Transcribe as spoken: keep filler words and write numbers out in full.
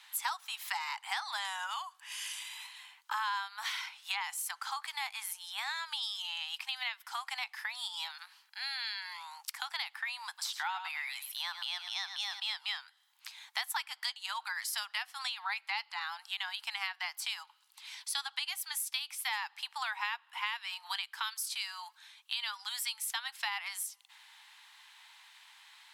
It's healthy fat. Hello. Um, yes, so coconut is yummy. You can even have coconut cream. Mmm, coconut cream with strawberries. Yum, yum, yum, yum, yum, yum. That's like a good yogurt, so definitely write that down. You know, you can have that too. So the biggest mistakes that people are ha- having when it comes to, you know, losing stomach fat is